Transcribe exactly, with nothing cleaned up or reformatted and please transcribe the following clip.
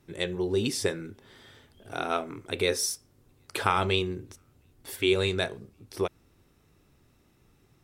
and release, and um, I guess calming feeling that like